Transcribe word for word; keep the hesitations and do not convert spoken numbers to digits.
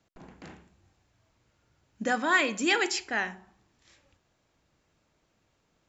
давай девочка